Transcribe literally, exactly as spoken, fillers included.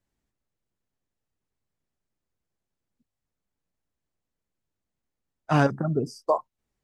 Ah, eu também. Só.